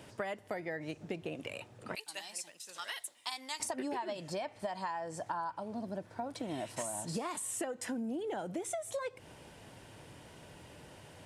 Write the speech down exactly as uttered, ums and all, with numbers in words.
spread for your big game day. Great. Amazing. Love it. And next up, you have a dip that has uh, a little bit of protein in it for us. Yes. So Tonino, this is like